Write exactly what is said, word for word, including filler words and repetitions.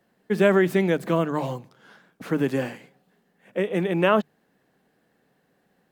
Here's everything that's gone wrong for the day. And, and, and now